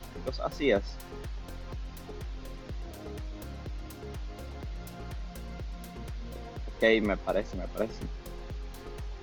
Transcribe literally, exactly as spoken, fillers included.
¿Qué cosas hacías? Ok, me parece, me parece.